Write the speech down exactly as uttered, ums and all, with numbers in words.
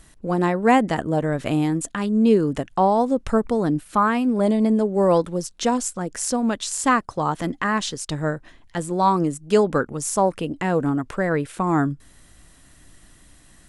When I read that letter of Anne's, I knew that all the purple and fine linen in the world was just like so much sackcloth and ashes to her, as long as Gilbert was sulking out on a prairie farm.